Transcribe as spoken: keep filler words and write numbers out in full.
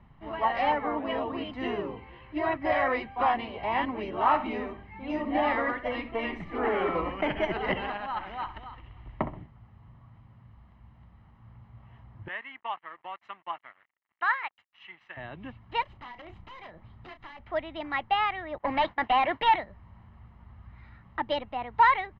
Whatever will we do? You're very funny and we love you. You never think things through. Betty Butter bought some butter. But, she said, this butter is bitter. If I put it in my batter, it will make my batter bitter. A bit of better butter